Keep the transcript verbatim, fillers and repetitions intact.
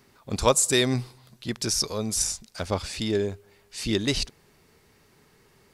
Und trotzdem gibt es uns einfach viel, viel Licht.